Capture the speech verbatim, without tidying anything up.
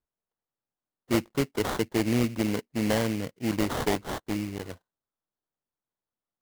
Et toute cette énigme humaine où les Shakespeare